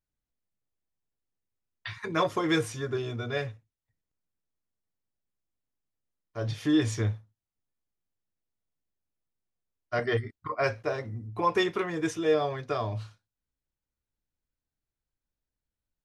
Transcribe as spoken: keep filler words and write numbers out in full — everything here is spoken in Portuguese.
Não foi vencido ainda, né? Tá difícil. Tá, é, tá, conta aí pra mim desse leão, então.